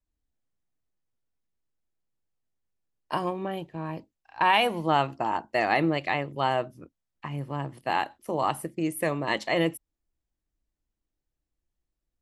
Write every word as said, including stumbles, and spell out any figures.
Oh my God. I love that though. I'm like, I love, I love that philosophy so much. And it's